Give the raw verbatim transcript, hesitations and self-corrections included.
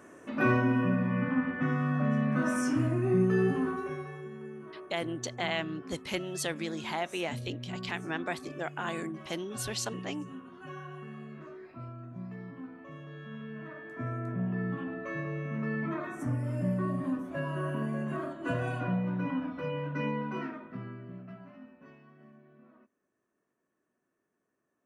And um, the pins are really heavy. I think, I can't remember, I think they're iron pins or something.